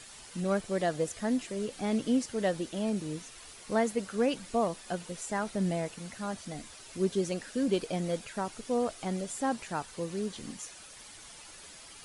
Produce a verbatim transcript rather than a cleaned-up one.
Northward of this country and eastward of the Andes lies the great bulk of the South American continent, which is included in the tropical and the subtropical regions.